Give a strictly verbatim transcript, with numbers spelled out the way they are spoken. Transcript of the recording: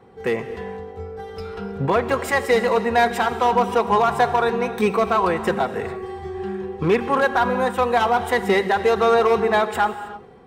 বৈঠক শেষে অধিনায়ক শান্ত অবশ্য খোলাসা করেননি কি কথা হয়েছে তাদের। মিরপুরে তামিমের সঙ্গে আলাপ শেষে জাতীয় দলের অধিনায়ক শান্ত